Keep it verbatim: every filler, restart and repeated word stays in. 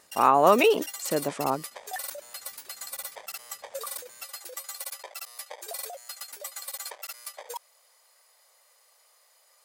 "Follow me," said the frog.